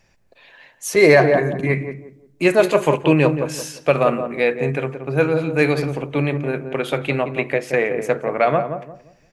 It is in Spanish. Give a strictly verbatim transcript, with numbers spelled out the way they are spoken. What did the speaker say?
Sí, a- y, y es nuestro fortunio, pues, perdón, que te interrumpo, pues es, digo, es el fortunio, por por eso aquí no aplica ese, ese programa.